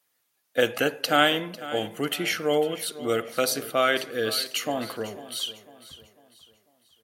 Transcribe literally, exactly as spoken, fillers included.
At that time, all British roads were classified as trunk roads.